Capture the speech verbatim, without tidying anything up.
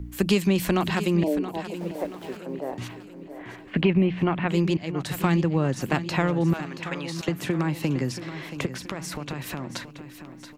Forgive me for not having me for not having me from death. Forgive me for not having been able to find the words at that terrible moment when you slid through my fingers to express what I felt.